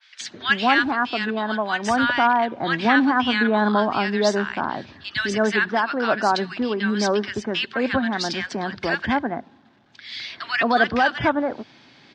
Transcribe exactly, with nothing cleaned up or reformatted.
It's one, one half, half of the animal on one side and one half of the animal on the other side. He knows, he knows exactly what God is doing. He knows because Abraham understands blood covenant. And what a blood covenant